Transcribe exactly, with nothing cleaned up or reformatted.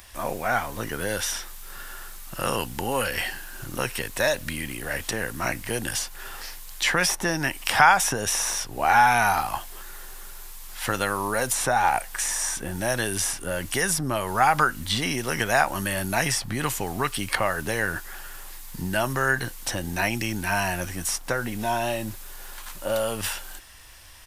Oh wow, look at this. Oh boy, look at that beauty right there. My goodness. Tristan Casas, wow, for the Red Sox. And that is uh, Gizmo Robert G. Look at that one, man. Nice, beautiful rookie card there. Numbered to ninety-nine. I think it's thirty-nine of